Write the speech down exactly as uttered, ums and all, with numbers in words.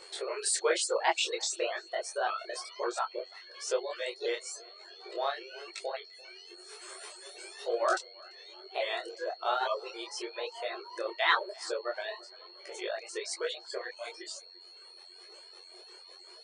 from squish, so actually expand. That's the that's horizontal. So we'll make it one point four, and uh, we need to make him go down. So we're gonna, because you like I say squishing, so we're going to